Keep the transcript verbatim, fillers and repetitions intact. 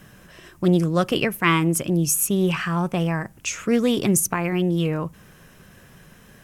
When you look at your friends and you see how they are truly inspiring you,